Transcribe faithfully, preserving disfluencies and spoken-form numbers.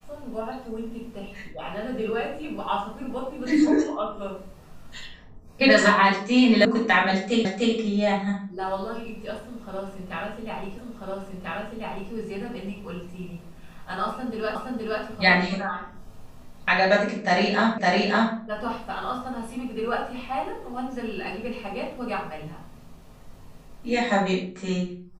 أصلا جوعت وانت بتحكي، يعني انا دلوقتي عصافير بطني بتصوت اصلا. كده زعلتيني لو كنت عملت لك اياها. لا والله انت اصلا خلاص، انت عملتي اللي عليكي، خلاص انت عملتي اللي عليكي وزياده بانك قلتي لي. انا اصلا دلوقتي اصلا دلوقتي خلاص يعني انا عجبتك الطريقة طريقة؟ ده تحفه. انا اصلا هسيبك دلوقتي حالا وانزل اجيب الحاجات واجي اعملها. يا حبيبتي